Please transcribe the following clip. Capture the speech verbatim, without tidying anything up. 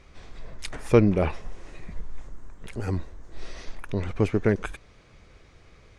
thunder. Um, I'm supposed to be playing